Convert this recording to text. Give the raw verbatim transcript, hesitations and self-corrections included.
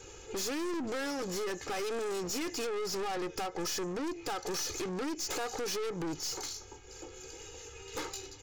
Жил-был дед по имени Дед, его звали так уж и быть, так уж и быть, так уже и быть.